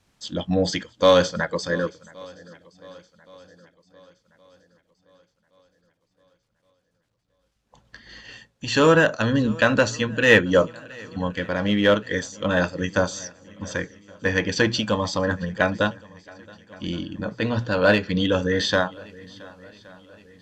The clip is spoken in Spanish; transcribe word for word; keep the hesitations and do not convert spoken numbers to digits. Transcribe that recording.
los músicos, todo es una cosa de loco. Y yo ahora, a mí me encanta siempre Björk, como que para mí Björk es una de las artistas, no sé, desde que soy chico más o menos me encanta, y no, tengo hasta varios vinilos de ella,